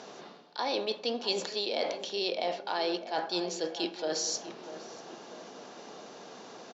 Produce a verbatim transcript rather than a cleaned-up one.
I am meeting Kingsley at K F I Karting Circuit first.